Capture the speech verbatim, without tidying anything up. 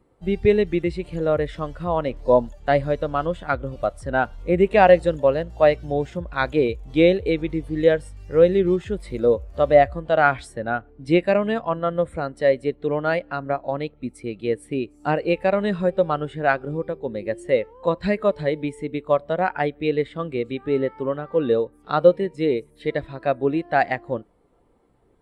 বিপিএলে বিদেশি খেলোয়াড়ের সংখ্যা অনেক কম, তাই হয়তো মানুষ আগ্রহ পাচ্ছে না। এদিকে আরেকজন বলেন, কয়েক মৌসুম আগে Gayle, AB de Villiers, royale Russo ছিল, তবে এখন তারা আসছে না, যে কারণে অন্যান্য ফ্র্যাঞ্চাইজির তুলনায় আমরা অনেক পিছিয়ে গিয়েছি, আর এ কারণে হয়তো মানুষের আগ্রহটা কমে গেছে। কথায় কথায় বিসিবি কর্তারা আইপিএল এর সঙ্গে বিপিএল এর তুলনা করলেও আদতে যে সেটা ফাঁকা বলি তা এখন